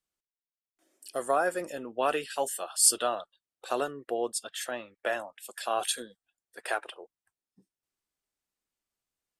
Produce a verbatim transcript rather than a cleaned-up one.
Arriving in Wadi Halfa, Sudan, Palin boards a train bound for Khartoum, the capital.